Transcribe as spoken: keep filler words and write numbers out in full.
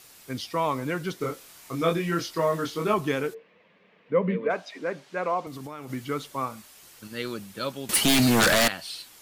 and strong, and they're just a, another year stronger, so they'll get it. They'll be that that that offensive line will be just fine. And they would double team your ass.